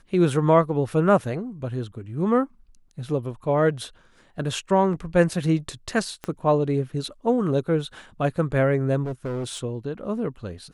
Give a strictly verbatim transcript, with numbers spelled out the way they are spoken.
He was remarkable for nothing but his good humor, his love of cards, and a strong propensity to test the quality of his own liquors by comparing them with those sold at other places.